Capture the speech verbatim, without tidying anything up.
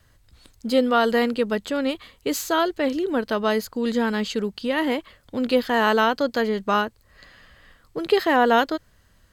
जिन वालिदैन के बच्चों ने इस साल पहली मरतबा स्कूल जाना शुरू किया है, उनके ख़यालात और तजुर्बात उनके ख़यालात और